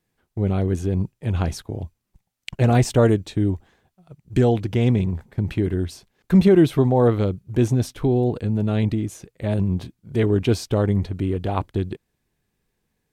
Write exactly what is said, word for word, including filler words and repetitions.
when I was in, in high school. And I started to build gaming computers. Computers were more of a business tool in the nineties, and they were just starting to be adopted.